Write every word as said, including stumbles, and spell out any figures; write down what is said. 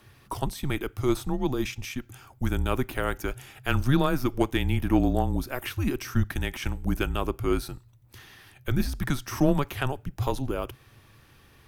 consummate a personal relationship with another character and realize that what they needed all along was actually a true connection with another person. And this is because trauma cannot be puzzled out.